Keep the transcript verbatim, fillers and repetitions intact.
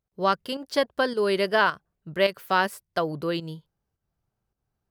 ꯋꯥꯀꯤꯡ ꯆꯠꯄ ꯂꯣꯏꯔꯒ ꯕ꯭ꯔꯦꯛꯐꯥꯁ ꯇꯧꯗꯣꯏꯅꯤ꯫